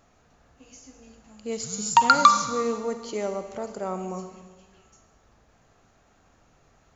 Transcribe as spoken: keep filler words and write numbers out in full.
я стесняюсь своего тела программа